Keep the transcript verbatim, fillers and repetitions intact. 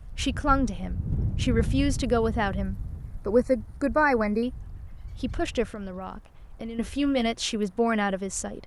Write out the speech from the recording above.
She clung to him. She refused to go without him. But with a goodbye, Wendy. He pushed her from the rock, and in a few minutes she was borne out of his sight.